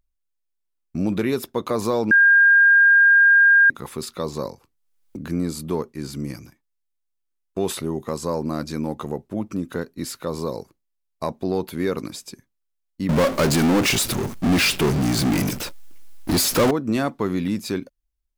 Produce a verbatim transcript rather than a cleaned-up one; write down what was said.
Мудрец показал на и сказал: «Гнездо измены». После указал на одинокого путника и сказал: «Оплот верности, ибо одиночеству ничто не изменит». И с того дня повелитель